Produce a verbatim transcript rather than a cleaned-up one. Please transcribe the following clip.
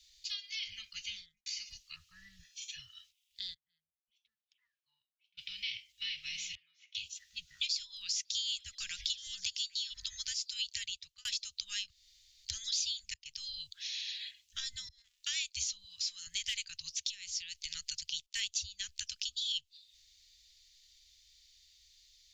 それね、なんかでもすごく明るいしさ、うん人とね、バイバイするの好き好きだ。でしょう、好きだから基本的にお友達といたりとか人とは楽しいんだけど、あのあえてそうそうだね、誰かとお付き合いするってなった時、いち対いちになった時に